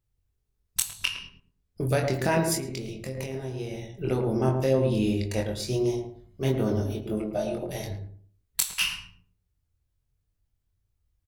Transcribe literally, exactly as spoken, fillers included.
Vatican City ka kene aye lobo ma pe oyie keto cinge me donjo i dul pa U N